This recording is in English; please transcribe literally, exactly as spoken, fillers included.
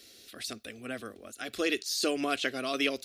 or something, whatever it was. I played it so much. I got all the